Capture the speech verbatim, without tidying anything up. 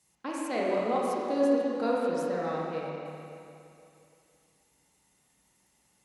I say, what lots of those little gophers there are here.